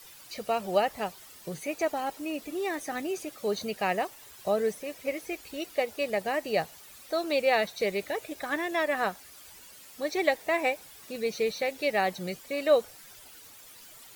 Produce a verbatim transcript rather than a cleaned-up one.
छुपा हुआ था, उसे जब आपने इतनी आसानी से खोज निकाला और उसे फिर से ठीक करके लगा दिया तो मेरे आश्चर्य का ठिकाना न रहा। मुझे लगता है कि विशेषज्ञ राजमिस्त्री लोग